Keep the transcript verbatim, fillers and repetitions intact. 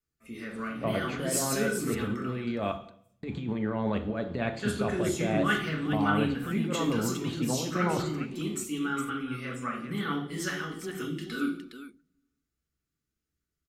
If you have right now, uh, tread on it, it's really uh, sticky when you're on like wet decks and stuff like that. Might have more money um, in the future on the doesn't mean the struggling against the amount of money you have right now is a helpful thing to do.